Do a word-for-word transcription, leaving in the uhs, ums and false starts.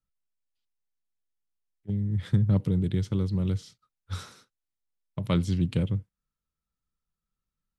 Eh, aprenderías a las malas a falsificar.